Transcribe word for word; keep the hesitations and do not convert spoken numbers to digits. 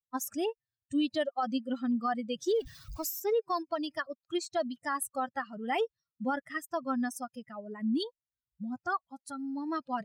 मस्कले Twitter अधिग्रहण गरेदेखि कसरी कम्पनीका उत्कृष्ट विकासकर्ताहरूलाई बर्खास्त गर्न सकेका होलान् नि? म त अचम्ममा परे।